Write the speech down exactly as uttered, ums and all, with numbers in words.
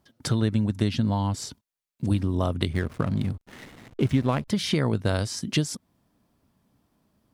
to living with vision loss, we'd love to hear from you. If you'd like to share with us, just